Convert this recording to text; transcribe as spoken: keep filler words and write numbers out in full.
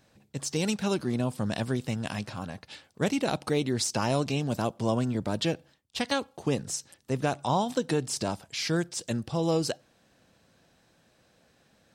It's Danny Pellegrino from Everything Iconic. Ready to upgrade your style game without blowing your budget? Check out Quince. They've got all the good stuff, shirts and polos,